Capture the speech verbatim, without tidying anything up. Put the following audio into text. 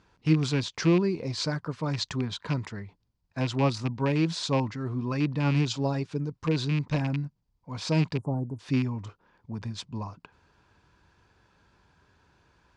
He was as truly a sacrifice to his country as was the brave soldier who laid down his life in the prison pen or sanctified the field with his blood.